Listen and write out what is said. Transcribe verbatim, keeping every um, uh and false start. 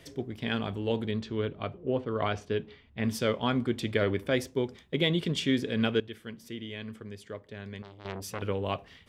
Facebook account, I've logged into it, I've authorized it, and so I'm good to go with Facebook. Again, you can choose another different C D N from this drop-down menu and set it all up.